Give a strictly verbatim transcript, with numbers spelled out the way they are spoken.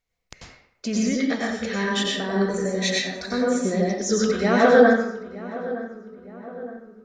Die südafrikanische Bahngesellschaft Transnet suchte jahrelang